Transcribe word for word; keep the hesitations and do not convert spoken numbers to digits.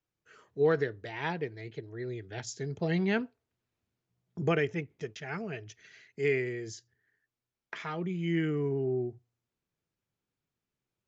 or they're bad and they can really invest in playing him. But I think the challenge is, how do you